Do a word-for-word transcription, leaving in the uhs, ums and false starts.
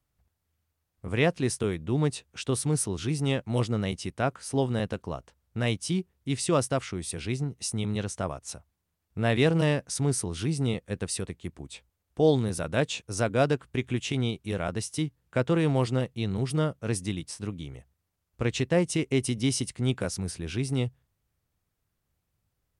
Вряд ли стоит думать, что смысл жизни можно найти так, словно это клад. Найти и всю оставшуюся жизнь с ним не расставаться. Наверное, смысл жизни – это все-таки путь, полный задач, загадок, приключений и радостей, которые можно и нужно разделить с другими. Прочитайте эти десять книг о смысле жизни,